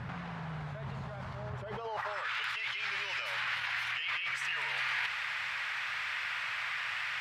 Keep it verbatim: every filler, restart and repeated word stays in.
Try just drive forward. Try to go a little forward. But gain, gain the wheel though. Gain, gain the steering wheel.